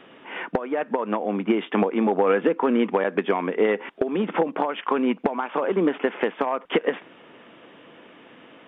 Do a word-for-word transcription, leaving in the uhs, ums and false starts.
باید با ناامیدی اجتماعی مبارزه کنید، باید به جامعه امید پمپاژ کنید با مسائلی مثل فساد که